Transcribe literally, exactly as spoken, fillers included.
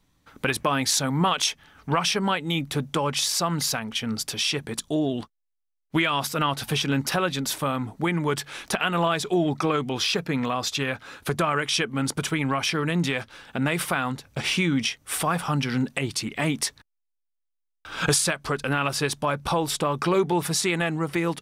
But it's buying so much, Russia might need to dodge some sanctions to ship it all. We asked an artificial intelligence firm, Winwood, to analyse all global shipping last year for direct shipments between Russia and India, and they found a huge five hundred eighty-eight. A separate analysis by Polestar Global for C N N revealed